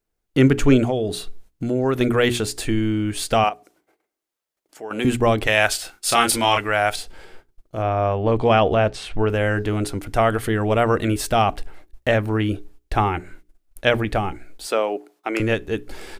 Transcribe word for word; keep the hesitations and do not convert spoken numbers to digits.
in between holes, more than gracious to stop for a news broadcast, sign some autographs. Uh, local outlets were there doing some photography or whatever, and he stopped every time, every time. So, I mean, it, it,